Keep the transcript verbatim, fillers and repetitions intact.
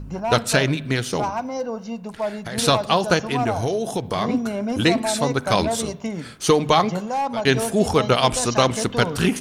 dat zij niet meer zong. Hij zat altijd in de hoge bank, links van de kansel. Zo'n bank waarin vroeger de Amsterdamse